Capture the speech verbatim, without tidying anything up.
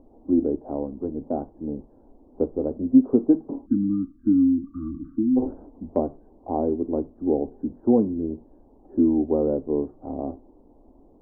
relay tower and bring it back to me such that I can decrypt it, similar to uh, but I would like you all to join me to wherever uh,